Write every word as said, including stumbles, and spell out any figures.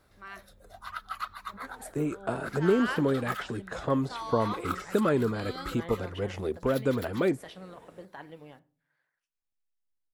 They, uh, the name Samoyed actually comes from a semi-nomadic people that originally bred them, and I might